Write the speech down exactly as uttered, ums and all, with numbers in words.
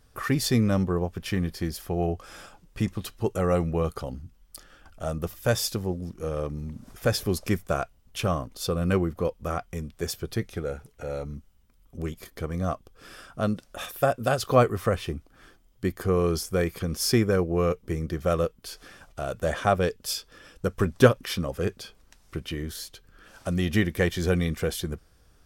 increasing number of opportunities for people to put their own work on. And the festival um, festivals give that chance. And I know we've got that in this particular um, week coming up. And that that's quite refreshing because they can see their work being developed. Uh, they have it, the production of it produced, and the adjudicator is only interested in the